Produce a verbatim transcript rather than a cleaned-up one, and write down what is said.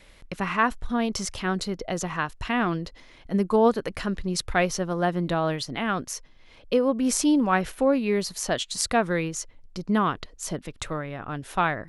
If a half pint is counted as a half pound and the gold at the company's price of eleven dollars an ounce, it will be seen why four years of such discoveries did not set Victoria on fire.